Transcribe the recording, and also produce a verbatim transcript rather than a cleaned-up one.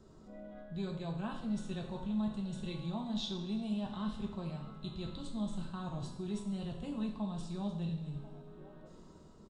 Biogeografinis ir ekoklimatinis regionas šiaurinėje Afrikoje, į pietus nuo Sacharos, kuris neretai laikomas jos dalimi.